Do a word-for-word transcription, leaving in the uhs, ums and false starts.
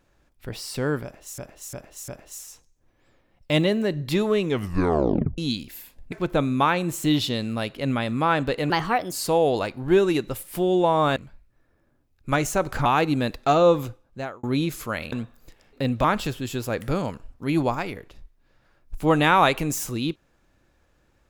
for service. And in the doing of belief, with the mind-cision, like in my mind, but in my heart and soul, like really at the full-on, my subconscious of that reframe, and Bonchus was just like, boom, rewired. For now, I can sleep